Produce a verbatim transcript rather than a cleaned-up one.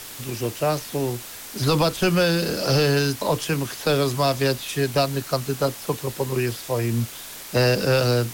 dużo czasu. Zobaczymy, o czym chce rozmawiać dany kandydat, co proponuje w swoim